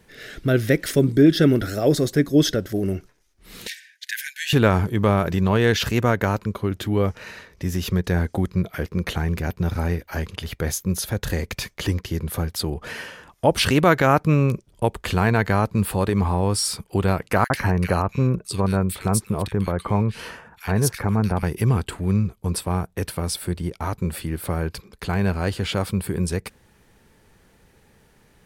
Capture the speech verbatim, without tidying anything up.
Mal weg vom Bildschirm und raus aus der Großstadtwohnung. Stefan Bücheler über die neue Schrebergartenkultur, die sich mit der guten alten Kleingärtnerei eigentlich bestens verträgt. Klingt jedenfalls so. Ob Schrebergarten, ob kleiner Garten vor dem Haus oder gar kein Garten, sondern Pflanzen auf dem Balkon, eines kann man dabei immer tun, und zwar etwas für die Artenvielfalt. Kleine Reiche schaffen für Insekten.